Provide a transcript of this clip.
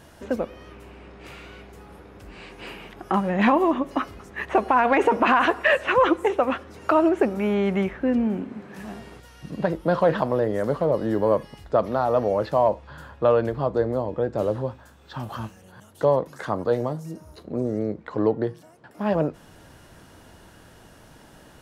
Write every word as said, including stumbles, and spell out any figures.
รู้สึกแบบเอาแล้วสปาร์กไม่สปาร์กสปาร์กไม่สปาร์กก็รู้สึกดีดีขึ้นไม่ไม่ค่อยทำอะไรอย่างเงี้ยไม่ค่อยแบบอยู่มาแบบจับหน้าแล้วบอกว่าชอบเราเลยนึกภาพตัวเองไม่ออกก็เลยจับแล้วพูดว่าชอบครับก็ขำตัวเองมั้งขนลุกดิไม่มัน